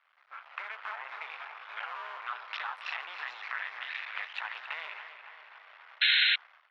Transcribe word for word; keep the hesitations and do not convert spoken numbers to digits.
Very brandy. No, not just any many brandy. Get Johnny K.